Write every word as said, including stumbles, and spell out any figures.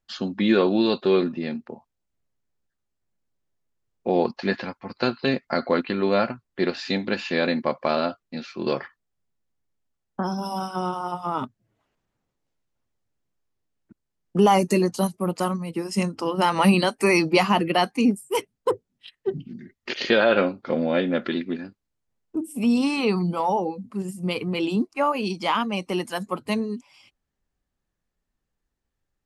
zumbido agudo todo el tiempo. O teletransportarte a cualquier lugar, pero siempre llegar empapada en sudor. Ah, la de teletransportarme, yo siento, o sea, imagínate viajar gratis. Claro, como hay en la película. Sí, no, pues me, me limpio y ya me teletransporten